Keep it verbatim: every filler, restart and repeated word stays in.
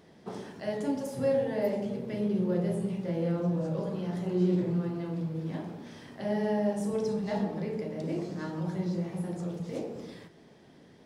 تم تصوير كليبين اللي هو داز من حدايا واغنيه خارجيه بعنوان ناوينيه. صورته هنا في المغرب كذلك مع المخرج حسن صورتي.